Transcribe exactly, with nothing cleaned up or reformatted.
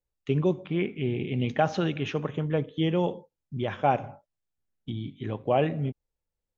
tengo que, eh, en el caso de que yo, por ejemplo, quiero viajar, y, y lo cual me